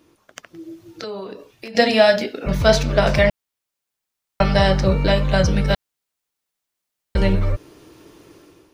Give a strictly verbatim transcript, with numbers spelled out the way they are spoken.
तो इधर ही आज फर्स्ट ब्लॉक है है तो लाइक लाजमी कर देना।